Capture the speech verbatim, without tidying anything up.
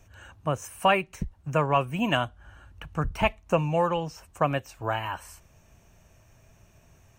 must fight the Ravina to protect the mortals from its wrath.